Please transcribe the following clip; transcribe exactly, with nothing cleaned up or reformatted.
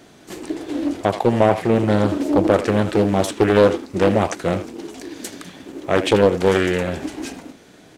Acum mă aflu în compartimentul masculilor de matcă ai celor doi